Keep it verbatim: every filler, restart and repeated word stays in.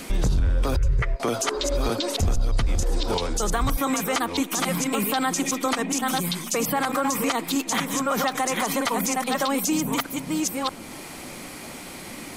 Toda moção me vê na pique, insana tipo tô me brinca. Pensaram que eu não vim aqui, hoje a careca já convida, então evite.